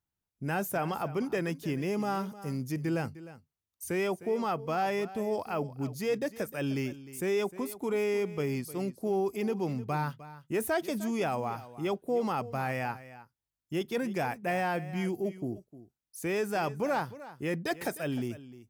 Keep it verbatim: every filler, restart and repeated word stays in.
Na sami abin da nake nema, in ji dilan. Sai ya koma baya taho a guje daka tsalle, sai ya kuskure bai tsinko inibin ba, ya sake juyawa, ya koma baya, ya ƙirga ɗaya biyu uku, sai ya zabura ya daka tsalle.